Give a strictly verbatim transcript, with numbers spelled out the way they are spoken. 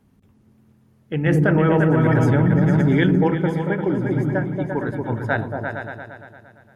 En esta nueva publicación, Miguel Portas fue columnista y corresponsal.